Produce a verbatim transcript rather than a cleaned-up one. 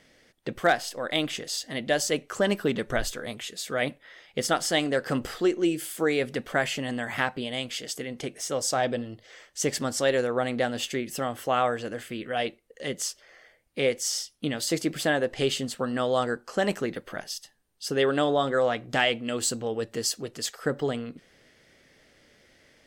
depressed or anxious. And it does say clinically depressed or anxious, right? It's not saying they're completely free of depression and they're happy and anxious. They didn't take the psilocybin and six months later they're running down the street throwing flowers at their feet, right? It's, it's you know, sixty percent of the patients were no longer clinically depressed. So they were no longer like diagnosable with this, with this crippling.